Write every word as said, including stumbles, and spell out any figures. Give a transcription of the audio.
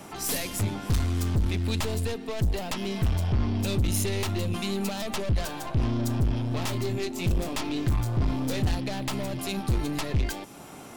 sexy. People just they bother me. No be say them be my brother. Why they waiting on me when I got nothing to inherit?